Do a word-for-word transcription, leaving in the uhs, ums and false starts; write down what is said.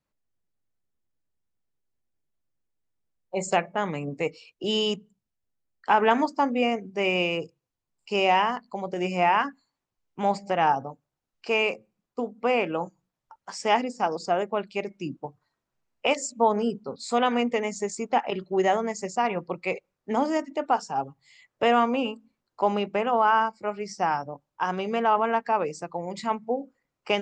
Exactamente. Y hablamos también de que ha, como te dije, ha mostrado que tu pelo, sea rizado, sea de cualquier tipo, es bonito, solamente necesita el cuidado necesario, porque no sé si a ti te pasaba, pero a mí, con mi pelo afro rizado, a mí me lavaban la cabeza con un champú que